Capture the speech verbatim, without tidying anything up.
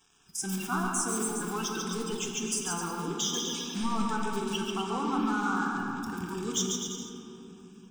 Сомневаться из-за того, что где-то чуть-чуть стало лучше, но там, где уже поломано, как бы лучше